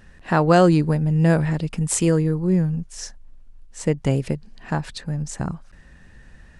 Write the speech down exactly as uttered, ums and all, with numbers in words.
"How well you women know how to conceal your wounds," said David, half to himself.